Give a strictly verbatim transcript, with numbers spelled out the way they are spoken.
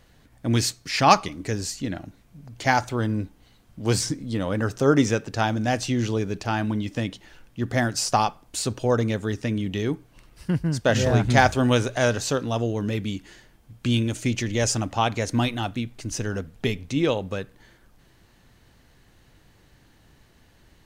and was shocking because, you know, Catherine was, you know, in her thirties at the time. And that's usually the time when you think your parents stop supporting everything you do. Especially yeah. Catherine was at a certain level where maybe being a featured guest on a podcast might not be considered a big deal, but